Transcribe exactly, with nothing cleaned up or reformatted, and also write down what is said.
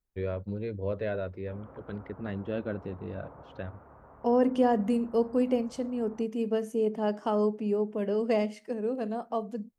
तो आप मुझे बहुत याद आती है, हम तो अपन कितना एंजॉय करते थे यार उस टाइम। और क्या दिन, और कोई टेंशन नहीं होती थी, बस ये था खाओ पियो पढ़ो ऐश करो, है ना। अब